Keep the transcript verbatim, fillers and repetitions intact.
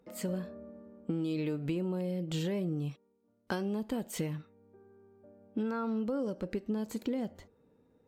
Нелюбимая Дженни. Аннотация. Нам было по пятнадцать лет.